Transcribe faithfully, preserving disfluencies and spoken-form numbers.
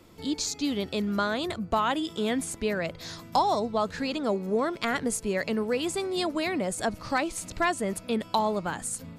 each student in mind, body, and spirit, all while creating a warm atmosphere and raising the awareness of Christ's presence in all of us.